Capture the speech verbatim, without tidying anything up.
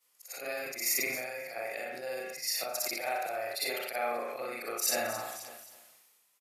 tretistime kaj eble disfacigataj ĉirkaŭ oligoceno.